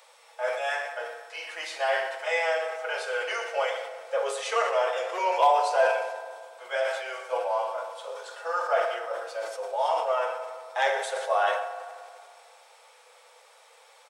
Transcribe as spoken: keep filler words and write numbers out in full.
and then a decrease in aggregate demand put us at a new point that was the short run, and boom, all of a sudden we went to the long run. So this curve right here represents the long run aggregate supply.